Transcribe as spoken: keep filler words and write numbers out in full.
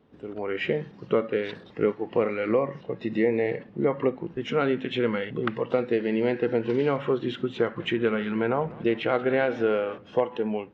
târgu-mureșeni, cu toate preocupările lor cotidiene, le-au plăcut. Deci una dintre cele mai importante evenimente pentru mine a fost discuția cu cei de la Ilmenau. Deci agrează foarte mult